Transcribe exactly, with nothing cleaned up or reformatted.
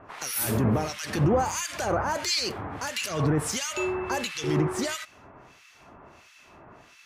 Lanjut balapan kedua antar adik. Adik Audrey siap, adik Dominic siap.